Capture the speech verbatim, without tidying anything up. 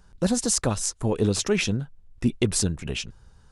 Let us discuss, for illustration, the Ibsen tradition.